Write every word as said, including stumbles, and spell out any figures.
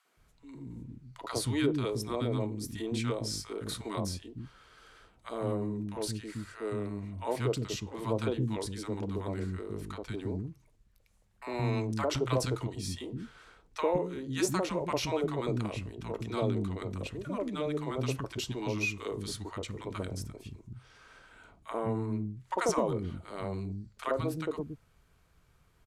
pokazuje te znane nam zdjęcia z ekshumacji polskich ofiar, czy też obywateli polskich zamordowanych w Katyniu. Także prace komisji. To jest także opatrzone komentarzem i to oryginalnym komentarzem. I ten oryginalny komentarz faktycznie możesz wysłuchać, oglądając ten film. Um, pokazałem um, fragment tego